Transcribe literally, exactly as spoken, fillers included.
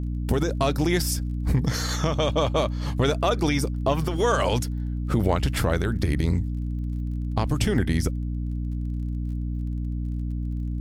for the ugliest, for the uglies of the world who want to try their dating opportunities